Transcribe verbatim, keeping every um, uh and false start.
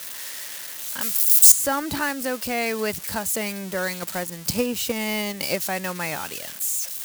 I'm sometimes okay with cussing during a presentation if I know my audience.